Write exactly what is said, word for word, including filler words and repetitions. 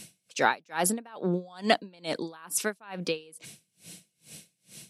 dry. Dries in about one minute, lasts for five days.